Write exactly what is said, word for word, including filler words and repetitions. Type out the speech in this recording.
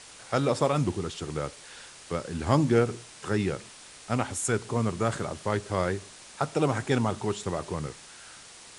هلا صار عنده كل الشغلات، فالهنجر تغير. انا حسيت كونر داخل على الفايت هاي، حتى لما حكينا مع الكوتش تبع كونر